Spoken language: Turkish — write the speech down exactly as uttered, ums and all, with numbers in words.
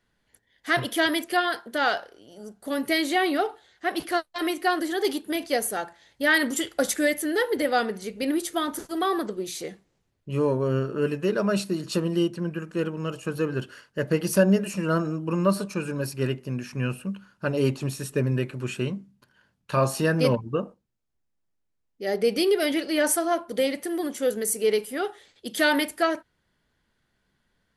Hem ikametgahda kontenjan yok. Hem ikametgahın dışına da gitmek yasak. Yani bu çocuk açık öğretimden mi devam edecek? Benim hiç mantığım almadı bu işi. Yok, e, öyle değil ama işte ilçe milli eğitim müdürlükleri bunları çözebilir. Ya peki sen ne düşünüyorsun? Hani bunun nasıl çözülmesi gerektiğini düşünüyorsun? Hani eğitim sistemindeki bu şeyin. Tavsiyen ne De- oldu? Ya dediğin gibi öncelikle yasal hak bu. Devletin bunu çözmesi gerekiyor. İkametgah